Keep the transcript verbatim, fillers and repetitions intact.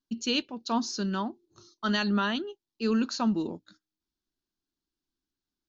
portant ce nom en Allemagne et au Luxembourg.